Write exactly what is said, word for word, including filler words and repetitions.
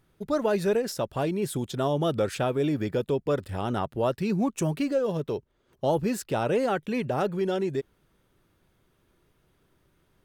સુપરવાઇઝરે સફાઈની સૂચનાઓમાં દર્શાવેલી વિગતો પર ધ્યાન આપવાથી હું ચોંકી ગયો હતો. ઓફિસ ક્યારેય આટલી ડાઘ વિનાની દે